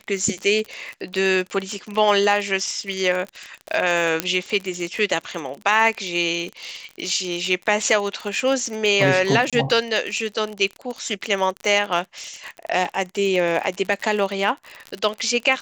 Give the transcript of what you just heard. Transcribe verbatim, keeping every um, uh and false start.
idées de politique. Bon, là, je suis, euh, euh, j'ai fait des études après mon bac, j'ai, j'ai, j'ai passé à autre chose, mais Oui, je euh, là, je comprends. donne, je donne des cours supplémentaires euh, à des, euh, à des baccalauréats. Donc, j'écarte